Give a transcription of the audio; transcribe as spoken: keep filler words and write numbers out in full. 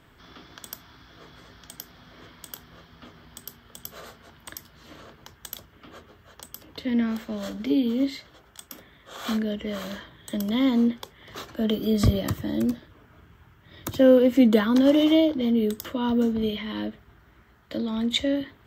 Turn off all of these and go to, and then go to EasyFN. So if you downloaded it, then you probably have the launcher.